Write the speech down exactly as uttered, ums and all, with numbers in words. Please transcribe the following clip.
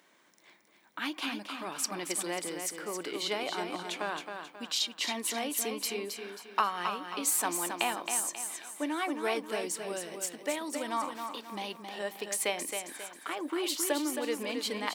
I came across one of his letters called J'ai un autre, which translates into I is someone else. When I read those words, the bells went off. It made perfect sense. I wish someone would have mentioned that